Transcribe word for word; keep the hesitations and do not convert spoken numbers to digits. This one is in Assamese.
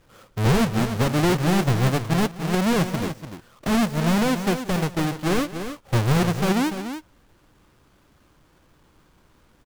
মই গীত গাবলৈ যোৱা ভগৱতখনত উলমি আছিলোঁ আৰু যিমানেই চেষ্টা নকৰোঁ কিয় সময় বিচাৰি